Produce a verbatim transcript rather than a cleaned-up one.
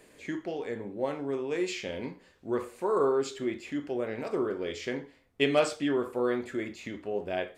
tuple in one relation refers to a tuple in another relation, it must be referring to a tuple that